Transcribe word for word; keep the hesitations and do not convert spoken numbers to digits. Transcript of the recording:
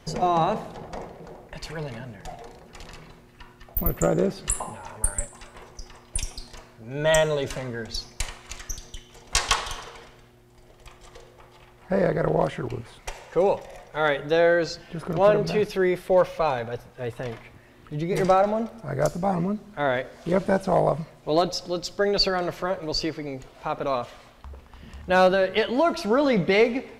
It's off. It's really under. Want to try this? No, I'm all right. Manly fingers. Hey, I got a washer loose. Cool. All right, there's one, two, three, four, five, I, th I think. Did you get your bottom one? I got the bottom one. All right. Yep, that's all of them. Well, let's let's bring this around the front and we'll see if we can pop it off. Now, the it looks really big,